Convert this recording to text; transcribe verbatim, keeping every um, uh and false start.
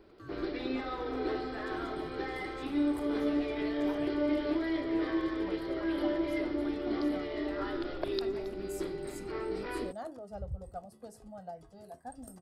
O sea, lo colocamos pues como al ladito de la carne.